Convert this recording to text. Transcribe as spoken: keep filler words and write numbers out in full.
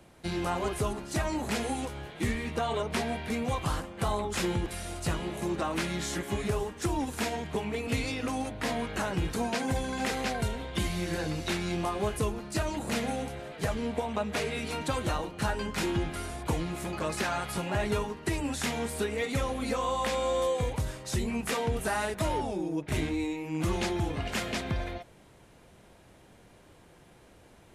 骂我走江湖，遇到了不平我把刀出。江湖道义是富有祝福，功名利禄不贪图。一人一马我走江湖，阳光般背影照耀坦途。功夫高下从来有定数，岁月悠悠，行走在不平路。